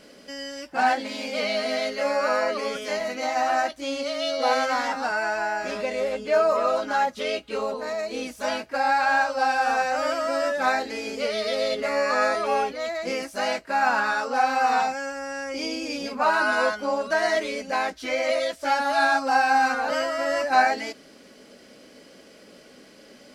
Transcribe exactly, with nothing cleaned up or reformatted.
Калі люлі святіла, і гребеночек ісикала, калі люлі ісикала, Івану кударі дочесала, калі